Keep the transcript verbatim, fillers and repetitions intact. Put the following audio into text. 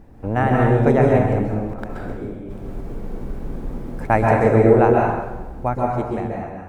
หน้านี้ก็ยังอย่างเดิมใครจะไปรู้ล่ะว่าเขาคิดแบบนั้น